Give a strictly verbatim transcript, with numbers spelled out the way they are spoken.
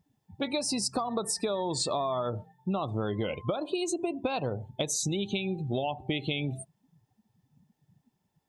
because his combat skills are not very good. But he's a bit better at sneaking, lockpicking,